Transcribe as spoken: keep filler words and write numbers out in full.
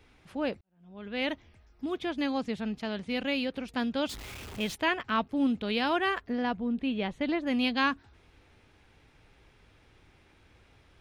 fue para no volver. Muchos negocios han echado el cierre y otros tantos están a punto. Y ahora la puntilla se les deniega